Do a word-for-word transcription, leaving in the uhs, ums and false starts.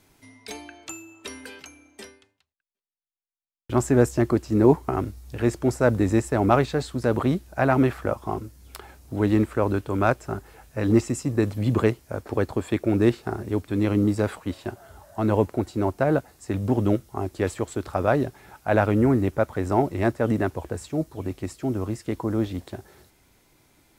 Jean-Sébastien Cotineau, responsable des essais en maraîchage sous abri à l'Armée Fleur. Vous voyez une fleur de tomate, elle nécessite d'être vibrée pour être fécondée et obtenir une mise à fruit. En Europe continentale, c'est le bourdon qui assure ce travail. À La Réunion, il n'est pas présent et interdit d'importation pour des questions de risque écologique.